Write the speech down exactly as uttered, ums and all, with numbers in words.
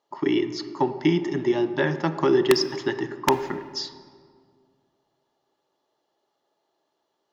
Queens compete in the Alberta Colleges Athletic Conference.